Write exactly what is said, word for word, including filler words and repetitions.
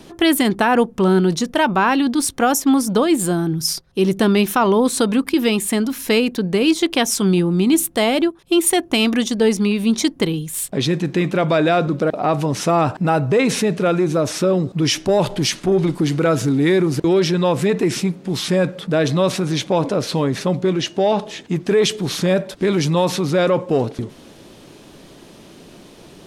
apresentar o plano de trabalho dos próximos dois anos. Ele também falou sobre o que vem sendo feito desde que assumiu o ministério em setembro de dois mil e vinte e três. A gente tem trabalhado para avançar na descentralização dos portos públicos brasileiros. Hoje, noventa e cinco por cento das nossas exportações são pelos portos e três por cento pelos nossos aeroportos.